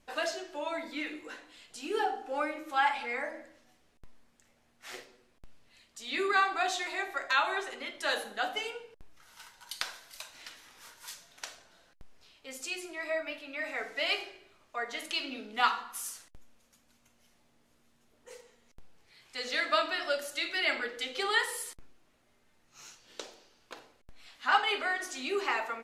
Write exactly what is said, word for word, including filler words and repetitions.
Question for you. Do you have boring flat hair? Do you round brush your hair for hours and it does nothing? Is teasing your hair making your hair big or just giving you knots? Does your bump it look stupid and ridiculous? How many burns do you have from